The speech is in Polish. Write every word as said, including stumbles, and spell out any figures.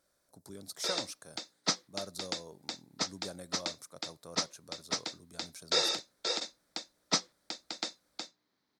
kupując książkę bardzo lubianego na przykład autora, czy bardzo lubiany przez nas